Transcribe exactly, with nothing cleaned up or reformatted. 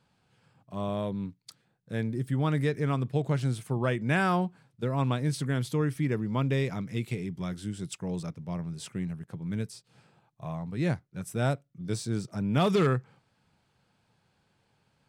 Um, and if you want to get in on the poll questions for right now, they're on my Instagram story feed every Monday. I'm A K A Black Zeus. It scrolls at the bottom of the screen every couple minutes. Um, but yeah, that's that. This is another